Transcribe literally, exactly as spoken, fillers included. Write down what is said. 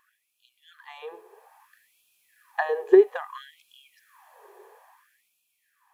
name, and later on